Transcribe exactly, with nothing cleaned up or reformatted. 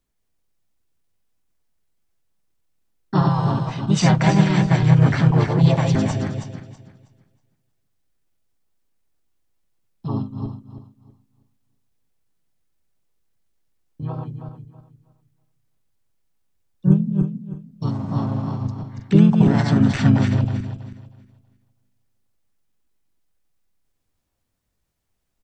哦，你想看看看有没有看过《午夜大家》？哦哦哦哦，冰棍那种你看过没？